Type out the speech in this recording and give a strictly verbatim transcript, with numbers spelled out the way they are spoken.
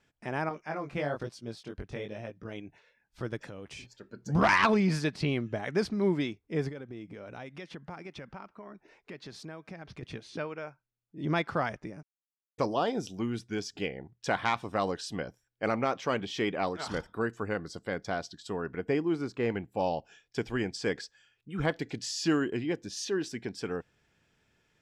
And I don't I don't care if it's Mister Potato Head Brain for the coach. Mister Potato. Rallies the team back. This movie is going to be good. I get your get your popcorn, get your snow caps, get your soda. You might cry at the end. The Lions lose this game to half of Alex Smith. And I'm not trying to shade Alex Smith. Great for him. It's a fantastic story. But if they lose this game and fall to three and six, you have to consider. You have to seriously consider